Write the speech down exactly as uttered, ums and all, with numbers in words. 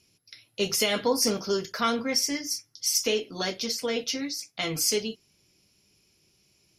Examples include congresses, state legislatures, and city.